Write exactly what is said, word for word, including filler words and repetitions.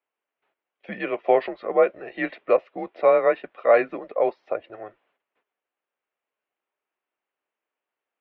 Für ihre Forschungsarbeiten erhielt Blasco zahlreiche Preise und Auszeichnungen.